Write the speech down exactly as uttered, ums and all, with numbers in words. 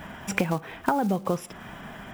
alebo kost